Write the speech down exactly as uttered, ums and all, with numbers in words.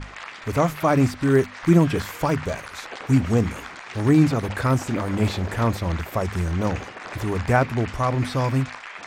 With our fighting spirit, we don't just fight battles, we win them. Marines are the constant our nation counts on to fight the unknown. And through adaptable problem solving,